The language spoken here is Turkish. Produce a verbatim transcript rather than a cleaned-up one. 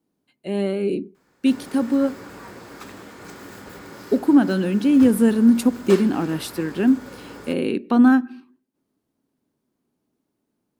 Eee, bir kitabı okumadan önce yazarını çok derin araştırırım. Eee, bana